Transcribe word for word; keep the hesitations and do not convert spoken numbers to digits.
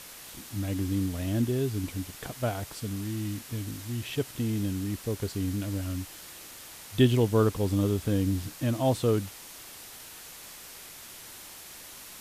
magazine land is in terms of cutbacks and re and reshifting and refocusing around digital verticals and other things, and also